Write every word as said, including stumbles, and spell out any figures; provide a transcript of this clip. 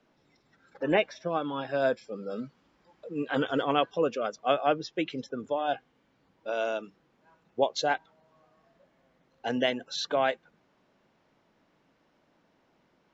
The next time I heard from them, and, and, and I apologise, I, I was speaking to them via um, WhatsApp and then Skype.